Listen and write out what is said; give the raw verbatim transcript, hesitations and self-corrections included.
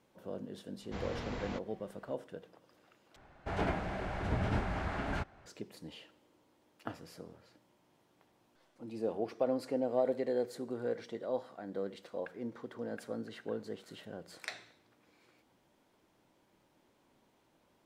worden ist, wenn es hier in Deutschland oder in Europa verkauft wird. Das gibt's nicht. Das ist sowas. Und dieser Hochspannungsgenerator, der dazugehört, steht auch eindeutig drauf. Input hundertzwanzig Volt, sechzig Hertz.